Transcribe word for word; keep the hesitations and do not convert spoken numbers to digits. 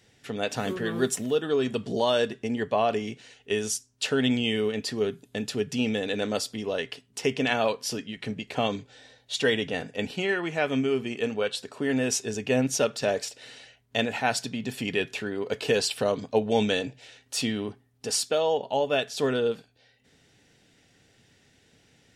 from that time mm-hmm. period, where it's literally the blood in your body is turning you into a into a demon, and it must be like taken out so that you can become straight again. And here we have a movie in which the queerness is again subtext, and it has to be defeated through a kiss from a woman to dispel all that sort of